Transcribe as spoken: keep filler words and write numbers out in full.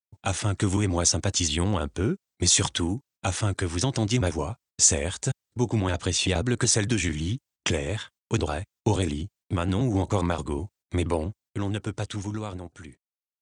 afin que vous et moi sympathisions un peu, mais surtout, afin que vous entendiez ma voix, certes, beaucoup moins appréciable que celle de Julie, Claire, Audrey, Aurélie, Manon ou encore Margot, mais bon, l'on ne peut pas tout vouloir non plus.